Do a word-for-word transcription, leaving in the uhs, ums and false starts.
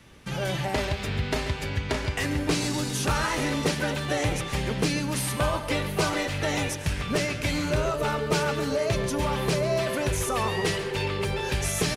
her hair. And we were trying different things, and we were smoking funny things, making love out by the lake to our